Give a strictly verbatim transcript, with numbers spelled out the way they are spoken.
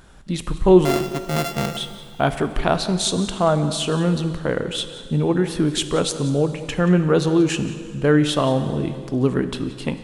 These proposals with nicknames, after passing some time in sermons and prayers, in order to express the more determined resolution very solemnly delivered to the king.